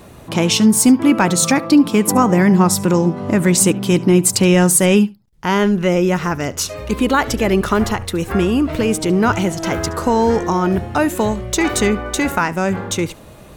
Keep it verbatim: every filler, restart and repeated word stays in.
Simply by distracting kids while they're in hospital. Every sick kid needs T L C. And there you have it. If you'd like to get in contact with me, please do not hesitate to call on oh four two two, two five oh two three.